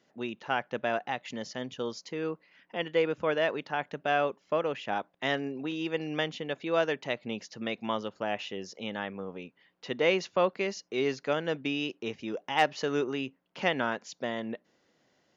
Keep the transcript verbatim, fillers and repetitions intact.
We talked about Action Essentials two, and the day before that we talked about Photoshop, and we even mentioned a few other techniques to make muzzle flashes in iMovie. Today's focus is going to be if you absolutely cannot spend